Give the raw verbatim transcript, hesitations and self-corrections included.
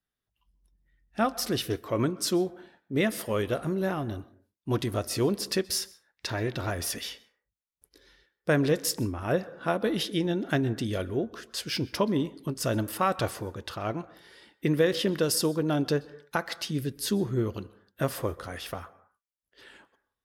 Herzlich willkommen zu Mehr Freude am Lernen. Motivationstipps Teil dreißig. Beim letzten Mal habe ich Ihnen einen Dialog zwischen Tommy und seinem Vater vorgetragen, in welchem das sogenannte aktive Zuhören erfolgreich war.